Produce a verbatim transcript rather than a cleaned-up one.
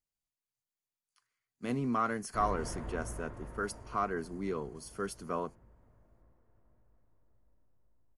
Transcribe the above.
Many modern scholars suggest that the first potter's wheel was first developed